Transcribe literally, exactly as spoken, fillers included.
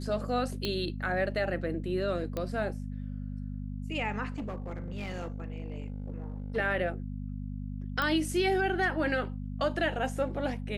ojos y haberte arrepentido de cosas. Sí, además tipo por miedo, ponele, como... Claro. Ay, sí, es verdad. Bueno, otra razón por la que